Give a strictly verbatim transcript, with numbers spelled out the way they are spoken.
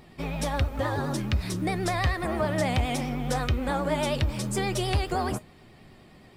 내 맘은 원래 run away 즐기고 있어.